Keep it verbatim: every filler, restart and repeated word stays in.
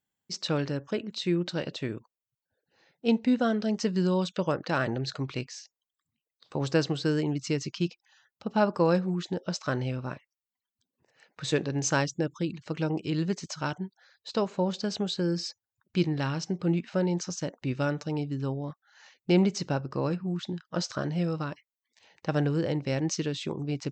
tolvte april tyve treogtyve. En byvandring til Hvidovres berømte ejendomskompleks. Forstadsmuseet inviterer til kig på Papegøjehusene og Strandhavevej. På søndag den sekstende april fra klokken elleve til tretten står Forstadsmuseets Bitten Larsen på ny for en interessant byvandring i Hvidovre, nemlig til Papegøjehusene og Strandhavevej. Der var noget af en verdenssituation ved